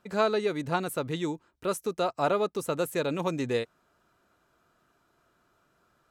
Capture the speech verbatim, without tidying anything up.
ಮೇಘಾಲಯ ವಿಧಾನಸಭೆಯು ಪ್ರಸ್ತುತ ಅರವತ್ತು ಸದಸ್ಯರನ್ನು ಹೊಂದಿದೆ.